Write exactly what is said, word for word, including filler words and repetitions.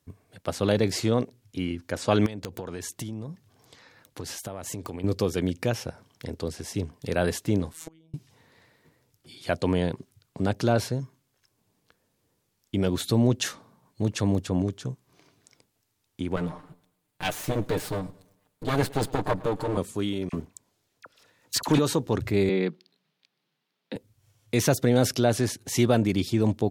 me pasó la dirección y casualmente o por destino, pues estaba a cinco minutos de mi casa. Entonces sí, era destino. Fui y ya tomé una clase y me gustó mucho, mucho, mucho, mucho. Y bueno, así empezó. Ya después poco a poco me fui... Es curioso porque esas primeras clases sí iban dirigidas un poco